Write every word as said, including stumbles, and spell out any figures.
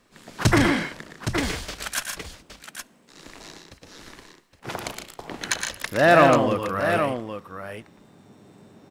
That don't look right. That don't look right.